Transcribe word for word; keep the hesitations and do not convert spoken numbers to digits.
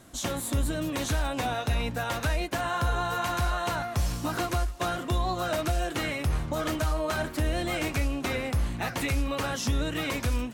Сөзіме жаңа қайта қайта махаббат бар бұл өмірде, орындалар тілегіңде, әттең мына жүрегім